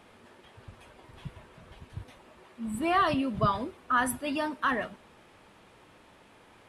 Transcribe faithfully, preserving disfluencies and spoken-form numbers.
"Where are you bound?" asked the young Arab.